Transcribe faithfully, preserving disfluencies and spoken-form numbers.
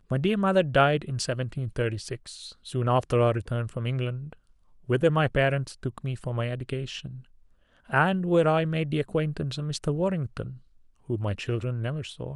My dear mother died in seventeen thirty-six, soon after our return from England, whither my parents took me for my education, and where I made the acquaintance of Mister Warrington, whom my children never saw.